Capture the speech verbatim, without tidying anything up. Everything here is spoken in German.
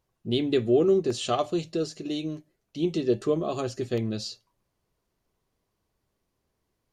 Neben der Wohnung des Scharfrichters gelegen, diente der Turm auch als Gefängnis.